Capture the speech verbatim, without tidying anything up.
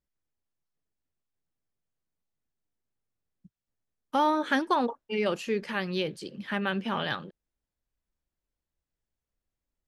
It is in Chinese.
哦，韩广我也有去看夜景，还蛮漂亮的。